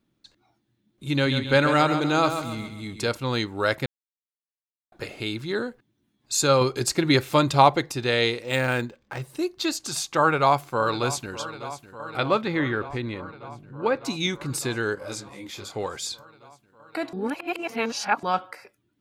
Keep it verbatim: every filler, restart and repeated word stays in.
you know, you've been around him enough. You, you definitely recognize behavior. So it's going to be a fun topic today. And I think just to start it off for our listeners, I'd love to hear your opinion. What do you consider as an anxious horse? Good look.